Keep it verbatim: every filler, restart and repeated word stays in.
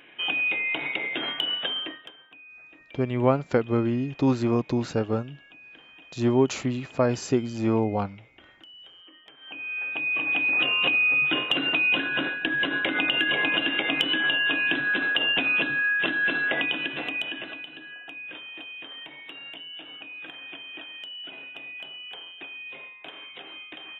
twenty-one February two thousand twenty-seven, zero three five six zero one.